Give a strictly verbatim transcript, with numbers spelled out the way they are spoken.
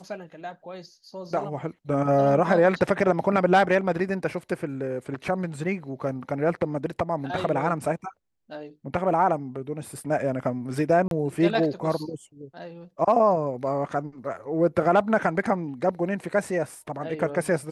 فعلا كان لاعب كويس بس هو لا اتظلم هو حلو ده. اتظلم راح ريال. انت خالص. فاكر لما كنا بنلعب ريال مدريد؟ انت شفت في ال في الشامبيونز ليج، وكان كان ريال مدريد طبعا منتخب ايوه العالم ايوه ساعتها، ايوه منتخب العالم بدون استثناء يعني. كان زيدان وفيجو جالاكتيكوس. وكارلوس و... ايوه اه بقى كان واتغلبنا. كان بيكهام جاب جونين في كاسياس، طبعا ايكر ايوه كاسياس